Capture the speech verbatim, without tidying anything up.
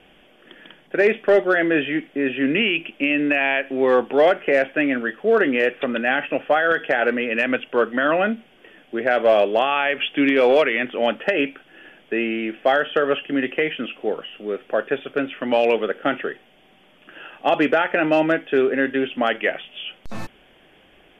Today's program is is unique in that we're broadcasting and recording it from the National Fire Academy in Emmitsburg, Maryland. We have a live studio audience on tape, the Fire Service Communications course with participants from all over the country. I'll be back in a moment to introduce my guests.